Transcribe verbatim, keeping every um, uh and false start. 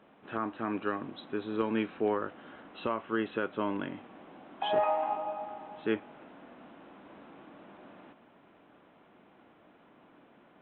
Tom Tom drums. This is only for soft resets only. So, see?